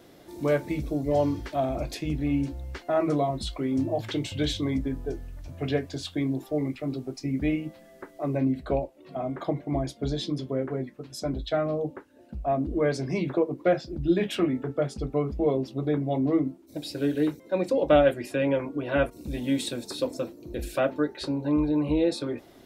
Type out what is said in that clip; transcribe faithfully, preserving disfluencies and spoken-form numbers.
where people want uh, a T V and a large screen. Often traditionally the, the, the projector screen will fall in front of the T V, and then you've got um, compromised positions of where, where you put the centre channel. Um, whereas in here you've got the best, literally the best of both worlds within one room. Absolutely. And we thought about everything, and we have the use of sort of the, the fabrics and things in here. So we